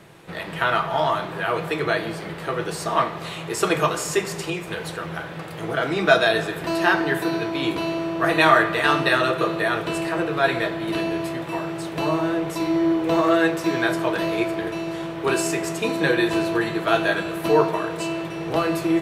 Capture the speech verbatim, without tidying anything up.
and kind of on that I would think about using to cover the song is something called a sixteenth note strum pattern. And what I mean by that is if you're tapping your foot to the beat, right now our down, down, up, up, down is kind of dividing that beat into two parts. One, two, one, two, and that's called an eighth note. What a sixteenth note is, is where you divide that into four parts. One, two,